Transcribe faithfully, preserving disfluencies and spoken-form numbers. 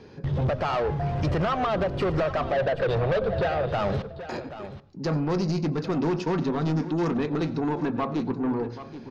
बताओ, इतना मादरचोद लड़का पैदा करे होंगे तो क्या बताऊं। जब मोदी जी के बचपन दो छोड़ जवानियों में तू और मेघ मलिक दोनों अपने बाप के घुटनों में